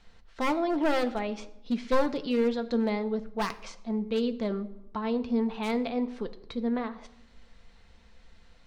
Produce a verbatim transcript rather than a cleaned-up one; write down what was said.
Following her advice, he filled the ears of the men with wax and bade them bind him hand and foot to the mast.